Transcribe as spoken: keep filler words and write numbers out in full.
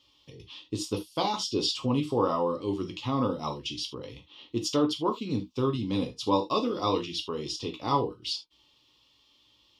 It's the fastest twenty-four hour over-the-counter allergy spray. It starts working in thirty minutes, while other allergy sprays take hours.